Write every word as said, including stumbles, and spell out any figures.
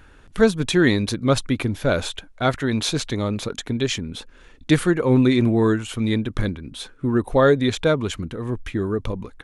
Presbyterians, it must be confessed, after insisting on such conditions, differed only in words from the Independents, who required the establishment of a pure republic.